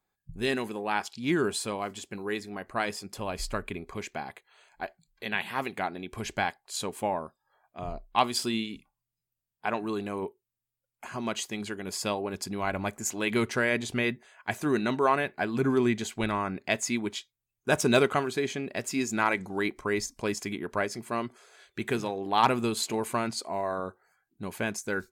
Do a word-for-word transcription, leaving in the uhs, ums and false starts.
Then over the last year or so, I've just been raising my price until I start getting pushback. I, and I haven't gotten any pushback so far. Uh, obviously, I don't really know how much things are going to sell when it's a new item. Like this Lego tray I just made, I threw a number on it. I literally just went on Etsy, which that's another conversation. Etsy is not a great price, place to get your pricing from because a lot of those storefronts are, no offense, they're